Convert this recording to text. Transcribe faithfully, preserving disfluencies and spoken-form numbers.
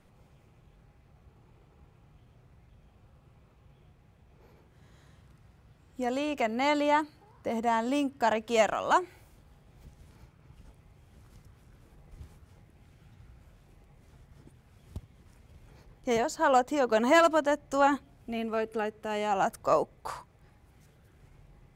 Ja liike neljä tehdään linkkarikierrolla. Ja jos haluat hiukan helpotettua, niin voit laittaa jalat koukkuun.